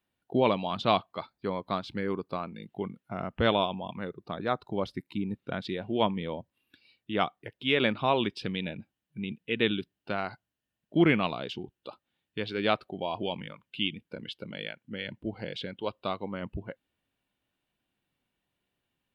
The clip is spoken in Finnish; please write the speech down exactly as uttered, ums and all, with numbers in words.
kuolemaan saakka, jonka kanssa me joudutaan niin kuin, ää, pelaamaan, me joudutaan jatkuvasti kiinnittämään siihen huomioon. Ja, ja kielen hallitseminen niin edellyttää kurinalaisuutta ja sitä jatkuvaa huomion kiinnittämistä meidän, meidän puheeseen. Tuottaako meidän puhe